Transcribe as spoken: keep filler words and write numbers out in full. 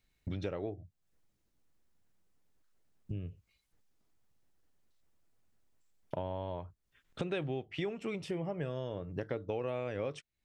문제라고? 음. 어, 근데 뭐 비용적인 측면 하면 약간 너랑 여자친구